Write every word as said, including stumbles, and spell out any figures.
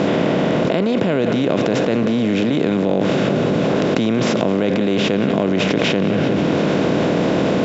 Any parody of the standee usually involves themes of regulation or restriction.